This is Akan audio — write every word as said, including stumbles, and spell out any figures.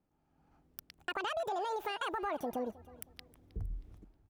Akwadaa bi de ne nan nifa ɛbɔ bɔɔlo tuntum bi.